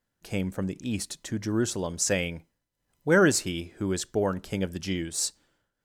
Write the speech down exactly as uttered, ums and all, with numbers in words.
came from the east to Jerusalem, saying, "Where is he who is born King of the Jews?